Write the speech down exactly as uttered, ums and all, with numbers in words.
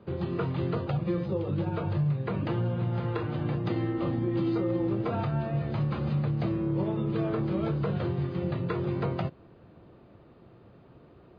I feel so alive. I feel so alive. For the very first time.